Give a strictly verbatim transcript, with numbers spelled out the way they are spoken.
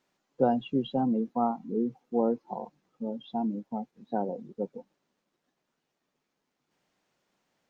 短序山梅花为虎耳草科山梅花属下的一个种。